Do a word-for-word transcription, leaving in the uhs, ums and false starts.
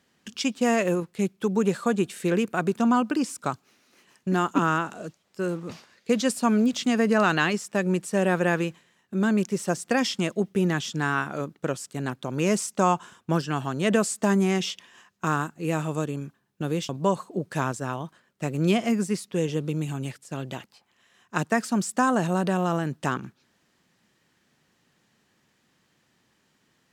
určite, keď tu bude chodiť Filip, aby to mal blízko. No a t- keďže som nič nevedela nájsť, tak mi dcera vraví, mami, ty sa strašne upínaš na, proste na to miesto, možno ho nedostaneš. A ja hovorím, no vieš, Boh ukázal, tak neexistuje, že by mi ho nechcel dať. A tak som stále hľadala len tam.